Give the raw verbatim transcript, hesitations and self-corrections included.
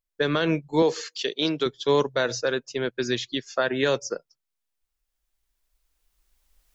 به من گفت که این دکتر بر سر تیم پزشکی فریاد زد.